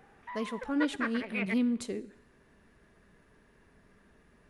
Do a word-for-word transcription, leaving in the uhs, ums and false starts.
They shall punish me and him too.